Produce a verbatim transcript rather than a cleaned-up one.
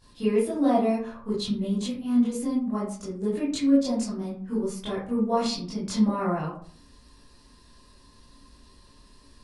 Here is a letter which Major Anderson wants delivered to a gentleman who will start for Washington tomorrow.